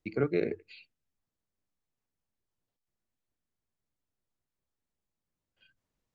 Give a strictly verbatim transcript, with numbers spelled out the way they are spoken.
Y creo que